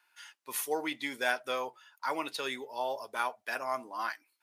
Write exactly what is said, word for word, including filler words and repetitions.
Before we do that, though, I want to tell you all about BetOnline.